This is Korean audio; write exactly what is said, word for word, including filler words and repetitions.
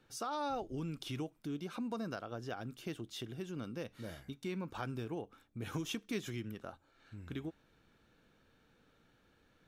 쌓아온 기록들이 한 번에 날아가지 않게 조치를 해주는데 네. 이 게임은 반대로 매우 쉽게 죽입니다. 음. 그리고